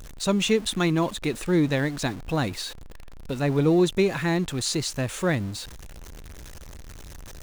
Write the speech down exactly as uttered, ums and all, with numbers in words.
Some ships may not get through their exact place, but they will always be at hand to assist their friends.